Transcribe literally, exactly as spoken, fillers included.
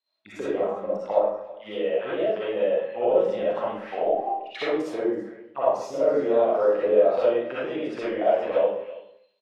You said you're asking what's like. Yeah, he has been there. What was he at, twenty-four? twenty-two. Oh, so young for a kid out. So the thing is too, I think I'll